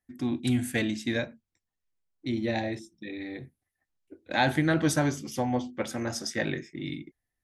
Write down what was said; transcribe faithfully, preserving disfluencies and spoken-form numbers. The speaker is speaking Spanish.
tu infelicidad y ya este, al final pues sabes, somos personas sociales y